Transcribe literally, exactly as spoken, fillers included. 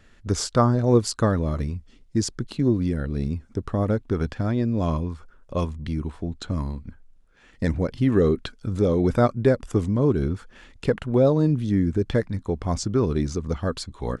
The style of Scarlatti is peculiarly the product of Italian love of beautiful tone, and what he wrote, though without depth of motive, kept well in view the technical possibilities of the harpsichord.